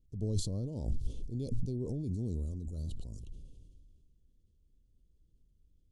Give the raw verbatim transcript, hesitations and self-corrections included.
The boy saw it all, and yet they were only going around the grass pond.